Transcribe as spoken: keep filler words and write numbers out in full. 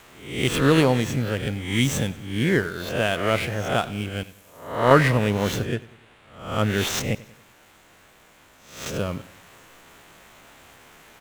It really only seems like in recent years that Russia has gotten even marginally more sophisticated understanding. Um,